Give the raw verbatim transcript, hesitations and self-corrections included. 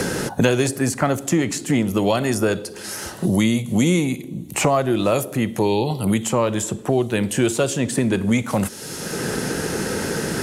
There's, there's kind of two extremes. The one is that we we try to love people and we try to support them to such an extent that we conf-